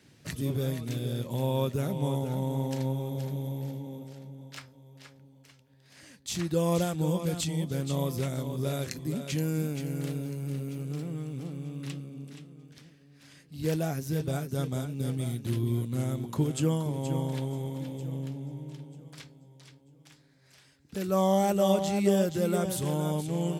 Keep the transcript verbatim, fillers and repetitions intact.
وقتی بین آدما چی دارم و به چی بنازم، وقتی که یه لحظه بعدم من نمیدونم کجا، بلا علاجی دلم سامون